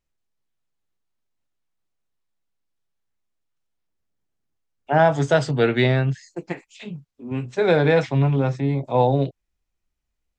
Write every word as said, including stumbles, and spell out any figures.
Ah, pues está súper bien. Sí, deberías ponerlo así. O un-